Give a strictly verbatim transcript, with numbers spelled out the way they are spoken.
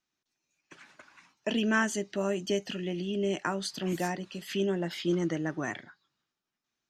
Rimase poi dietro le linee austro-ungariche fino alla fine della guerra.